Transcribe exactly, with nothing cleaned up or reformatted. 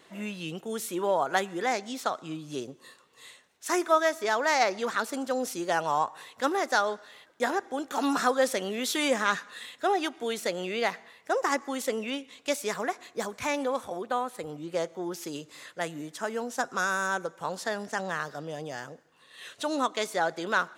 寓言故事喎，例如咧伊索寓言。細個嘅時候咧要考升中試嘅我，咁咧就有一本咁厚嘅成語書嚇，咁啊要背成語嘅。咁但係背成語嘅時候咧，又聽到好多成語嘅故事，例如塞翁失馬、鷸蚌相爭啊咁樣樣。中學嘅時候點啊？